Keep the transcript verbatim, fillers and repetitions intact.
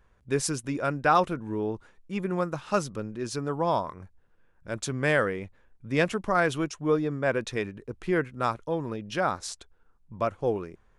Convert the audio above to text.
This is the undoubted rule even when the husband is in the wrong. And to Mary, the enterprise which William meditated appeared not only just, but holy.